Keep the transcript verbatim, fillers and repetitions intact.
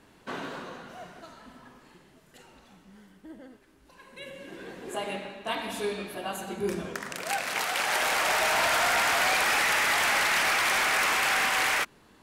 Sage Dankeschön und verlasse die Bühne.